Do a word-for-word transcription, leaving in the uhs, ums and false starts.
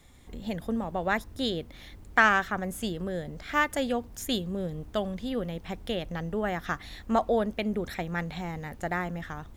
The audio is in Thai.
เห็นคุณหมอบอกว่ากรีดตาค่ะมัน สี่หมื่น ถ้าจะยก สี่หมื่น ตรงที่อยู่ในแพ็คเกจนั้นด้วยอะค่ะมาโอนเป็นดูดไขมันแทนน่ะจะได้ไหมคะ